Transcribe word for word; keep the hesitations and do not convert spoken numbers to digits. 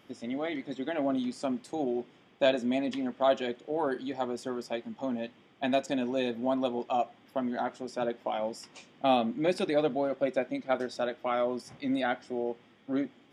this anyway, because you're going to want to use some tool that is managing your project, or you have a server-side component, and that's going to live one level up from your actual static files. Um, most of the other boilerplates, I think, have their static files in the actual root